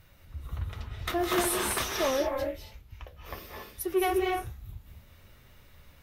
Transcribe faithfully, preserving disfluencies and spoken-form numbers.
That's short. So if you guys